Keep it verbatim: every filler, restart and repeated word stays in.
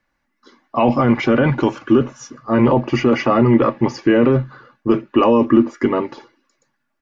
Auch ein Tscherenkow-Blitz, eine optische Erscheinung der Atmosphäre, wird Blauer Blitz genannt.